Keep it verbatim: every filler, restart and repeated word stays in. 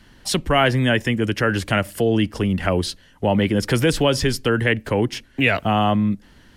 Surprising that I think that the Chargers kind of fully cleaned house while making this, because this was his third head coach. Yeah. Um,